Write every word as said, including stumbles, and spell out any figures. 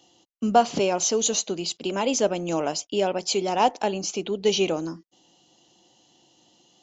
Va fer els seus estudis primaris a Banyoles i el batxillerat a l'Institut de Girona.